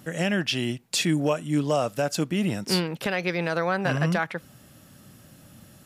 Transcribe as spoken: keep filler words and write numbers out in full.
your energy to what you love. That's obedience. Mm, can I give you another one that mm-hmm. a doctor